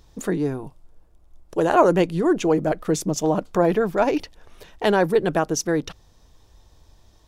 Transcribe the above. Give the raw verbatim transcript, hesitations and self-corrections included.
for you. Boy, that ought to make your joy about Christmas a lot brighter, right? And I've written about this very topic